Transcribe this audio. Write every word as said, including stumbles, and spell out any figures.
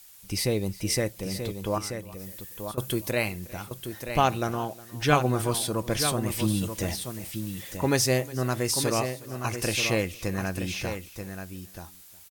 ventisei, ventisette, ventotto anni, sotto i trenta, parlano già come fossero persone finite, come se non avessero altre scelte nella vita.